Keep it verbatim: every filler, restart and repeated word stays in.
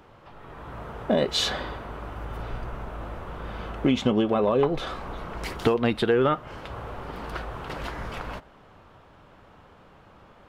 It's reasonably well oiled, don't need to do that.